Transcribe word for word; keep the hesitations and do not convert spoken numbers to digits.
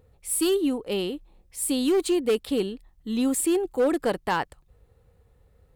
CUA CUG देखील leucine code करतात.